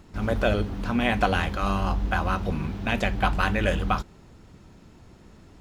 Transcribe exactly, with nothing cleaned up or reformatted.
ถ้าไม่เตอถ้าไม่อันตรายก็แปลว่าผมน่าจะกลับบ้านได้เลยหรือเปล่า